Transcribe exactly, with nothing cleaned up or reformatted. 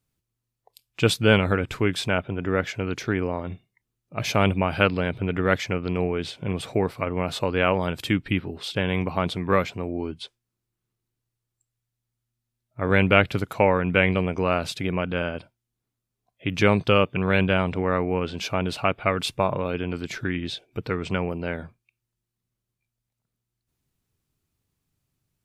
Just then I heard a twig snap in the direction of the tree line. I shined my headlamp in the direction of the noise, and was horrified when I saw the outline of two people standing behind some brush in the woods. I ran back to the car and banged on the glass to get my dad. He jumped up and ran down to where I was and shined his high-powered spotlight into the trees, but there was no one there.